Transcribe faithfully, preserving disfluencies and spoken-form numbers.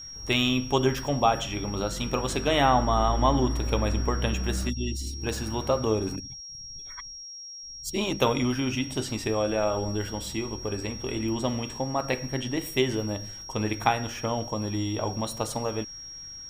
tem poder de combate, digamos assim, pra você ganhar uma, uma luta, que é o mais importante pra esses, pra esses lutadores, né? Sim, então, e o jiu-jitsu, assim, você olha o Anderson Silva, por exemplo, ele usa muito como uma técnica de defesa, né? Quando ele cai no chão, quando ele, alguma situação leva ele